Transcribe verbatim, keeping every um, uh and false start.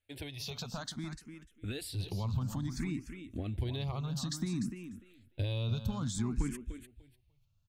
seventy-six attack speed. This is one point forty-three. one point eight one sixteen. Uh, the torch zero point four.